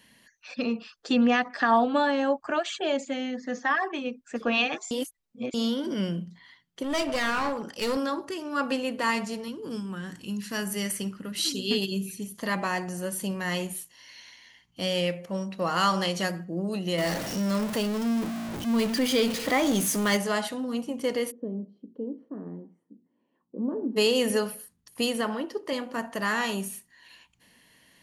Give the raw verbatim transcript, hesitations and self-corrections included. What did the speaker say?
Que me acalma é o crochê, você sabe? Você conhece? E sim, que legal. Eu não tenho habilidade nenhuma em fazer assim crochê, esses trabalhos assim mais é, pontual, né, de agulha. Não tenho muito jeito para isso, mas eu acho muito interessante quem faz. Uma vez eu fiz há muito tempo atrás.